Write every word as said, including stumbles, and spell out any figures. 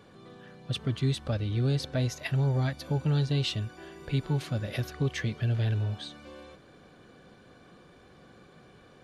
was produced by the U S-based animal rights organization People for the Ethical Treatment of Animals.